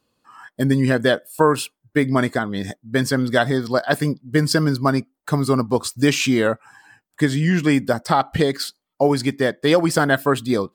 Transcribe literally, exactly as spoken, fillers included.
And then you have that first big money contract. Ben Simmons got his. I think Ben Simmons' money comes on the books this year because usually the top picks always get that. They always sign that first deal.